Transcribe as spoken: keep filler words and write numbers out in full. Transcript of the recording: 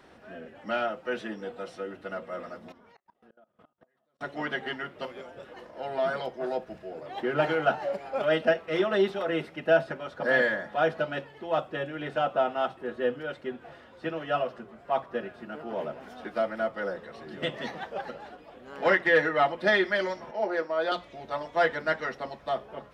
Niin. Mä pesin ne tässä yhtenä päivänä. Kuitenkin nyt on, ollaan elokuun loppupuolella. Kyllä, kyllä. No ei, ei ole iso riski tässä, koska me ei. paistamme tuotteen yli sataan asteeseen. Myöskin sinun jalostetut bakteerit siinä kuolevat. Sitä minä pelkäsin jo. Oikein hyvä, mutta hei, meillä on ohjelmaa jatkuu, täällä on kaiken näköistä, mutta